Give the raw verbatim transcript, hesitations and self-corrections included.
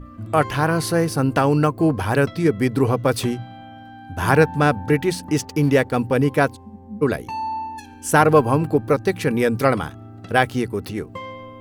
अठार सय सन्ताउन्नको भारतीय विद्रोहपछि भारतमा ब्रिटिस इस्ट इन्डिया कम्पनीका लाई सार्वभौमको प्रत्यक्ष नियन्त्रणमा राखिएको थियो।